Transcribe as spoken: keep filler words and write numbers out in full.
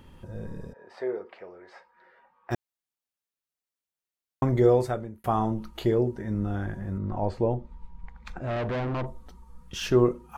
uh, serial killers. And girls have been found killed in uh, in Oslo. Uh, they are not sure